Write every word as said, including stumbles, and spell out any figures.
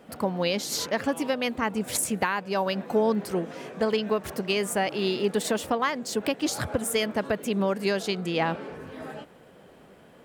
como estes, relativamente à diversidade e ao encontro da língua portuguesa e, e dos seus falantes? O que é que isto representa para Timor de hoje em dia?